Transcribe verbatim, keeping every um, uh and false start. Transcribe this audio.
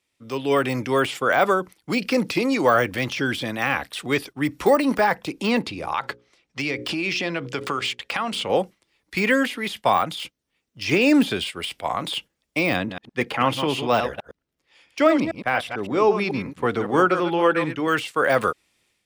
The Lord endures forever. We continue our adventures in Acts with reporting back to Antioch, the occasion of the first council, Peter's response, James's response, and the council's letter. Join me, Pastor Will Weeding, for the word of the Lord endures forever.